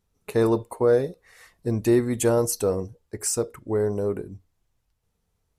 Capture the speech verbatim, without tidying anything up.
Caleb Quaye, and Davey Johnstone, except where noted.